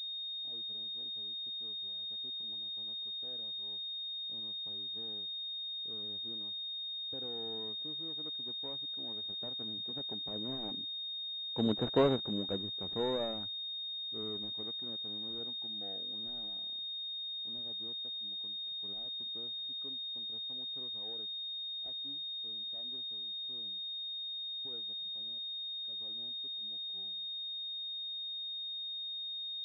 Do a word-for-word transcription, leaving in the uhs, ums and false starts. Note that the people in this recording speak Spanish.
A diferencia del ceviche que se hace aquí como en las zonas costeras o en los países eh, vecinos. Pero sí, sí, eso es lo que yo puedo así como resaltar también, que se acompaña con muchas cosas como galleta soda. Eh, me acuerdo que me- también me dieron como una, una galleta como con chocolate, entonces sí con- contrasta mucho los sabores. Aquí, en cambio, el ceviche pues se acompaña casualmente como con